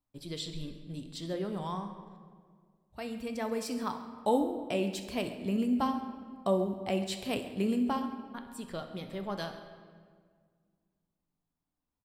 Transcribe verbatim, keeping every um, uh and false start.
美剧的视频你值得拥有哦。欢迎添加微信号 O H K 零零八 O H K 零零八即可免费获得。